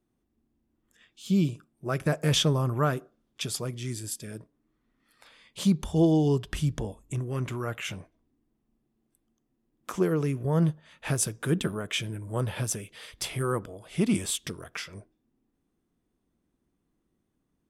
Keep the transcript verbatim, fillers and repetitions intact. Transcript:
He, like that echelon right, just like Jesus did, he pulled people in one direction. Clearly, one has a good direction and one has a terrible, hideous direction.